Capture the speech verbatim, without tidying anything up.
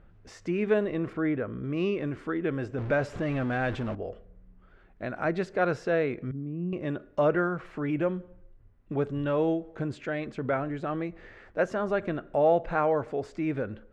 Stephen in freedom, me in freedom is the best thing imaginable. And I just got to say, me in utter freedom with no constraints or boundaries on me, that sounds like an all-powerful Stephen